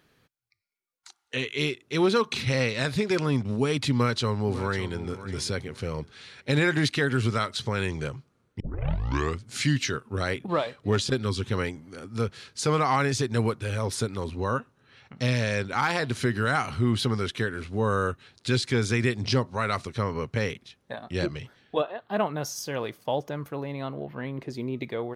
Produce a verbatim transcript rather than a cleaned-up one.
It, it it was okay. I think they leaned way too much on Wolverine, on in, the, Wolverine. in the second film and introduced characters without explaining them. Future, right? Right. Where Sentinels are coming. The some of the audience didn't know what the hell Sentinels were. And I had to figure out who some of those characters were just because they didn't jump right off the comic book page. Yeah. You get me? Well, I don't necessarily fault them for leaning on Wolverine because you need to go where